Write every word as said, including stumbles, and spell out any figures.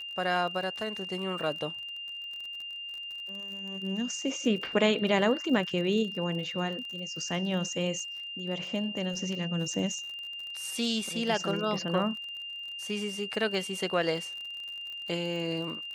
para, para estar entretenido un rato. Mm, No sé si por ahí, mira, la última que vi, que bueno, igual tiene sus años, es Divergente, no sé si la conoces, Sí, por ahí sí, te, la son- te conozco. sonó. Sí, sí, sí, creo que sí sé cuál es. Eh,